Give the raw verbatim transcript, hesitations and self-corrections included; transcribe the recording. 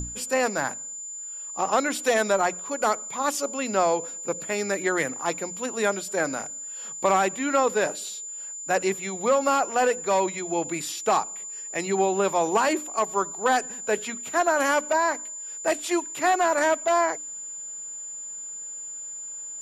Understand that. Uh, understand that I could not possibly know the pain that you're in. I completely understand that. But I do know this, that if you will not let it go, you will be stuck. And you will live a life of regret that you cannot have back. That you cannot have back.